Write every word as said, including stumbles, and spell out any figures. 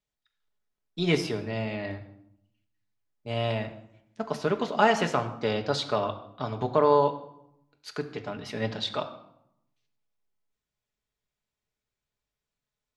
いいですよね。ねえ。なんかそれこそ綾瀬さんって確か、あの、ボカロ作ってたんですよね、確か。